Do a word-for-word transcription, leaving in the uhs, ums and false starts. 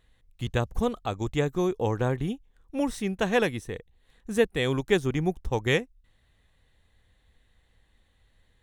কিতাপখন আগতীয়াকৈ অৰ্ডাৰ দি মোৰ চিন্তাহে লাগিছে যে তেওঁলোকে যদি মোক ঠগে।